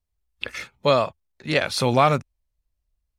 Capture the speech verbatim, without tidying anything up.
Well, yeah. So a lot of